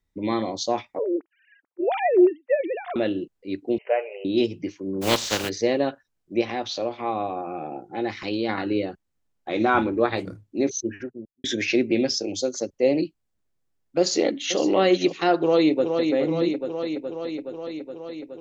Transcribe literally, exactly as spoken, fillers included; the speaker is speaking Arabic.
بمعنى أصح عمل يكون فني يهدف إنه يوصل رسالة. دي حاجة بصراحة أنا حقيقة عليها. أي نعم الواحد نفسه يشوف يوسف الشريف بيمثل مسلسل تاني، بس يعني إن شاء الله هيجي بحاجة قريبة. أنت فاهمني؟